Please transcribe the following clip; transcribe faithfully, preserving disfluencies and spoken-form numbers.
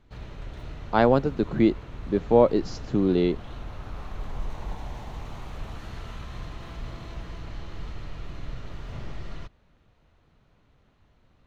I wanted to quit before it's too late.